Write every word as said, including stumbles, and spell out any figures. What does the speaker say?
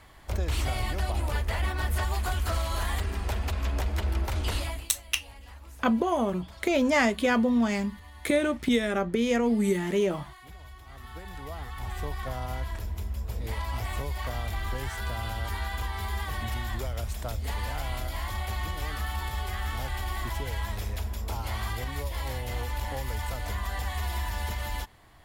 Aboro ke nya ki abungwen kelo piera biro wiario Albendua azokak eh, azokak festa gilua gastatzea Dice, ah, vengo o, o le